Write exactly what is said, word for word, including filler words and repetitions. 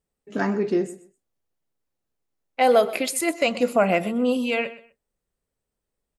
languages. Hello, Kirsty. Thank you for having me here.